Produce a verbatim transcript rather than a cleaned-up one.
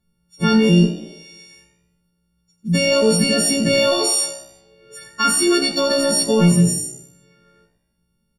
Deus disse Deus, assim foram as coisas.